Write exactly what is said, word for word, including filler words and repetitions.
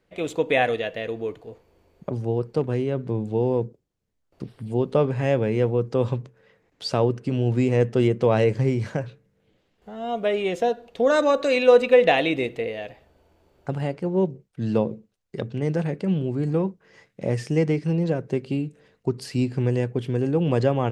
कि उसको प्यार हो जाता है रोबोट को। अब वो तो भाई अब वो वो तो अब है भाई, अब वो तो अब साउथ की मूवी है तो ये तो आएगा ही यार। हाँ भाई, ऐसा थोड़ा बहुत तो इलॉजिकल डाल ही देते हैं यार। अब है कि वो लोग अपने इधर है कि मूवी लोग इसलिए देखने नहीं जाते कि कुछ सीख मिले या कुछ मिले, लोग मजा मारने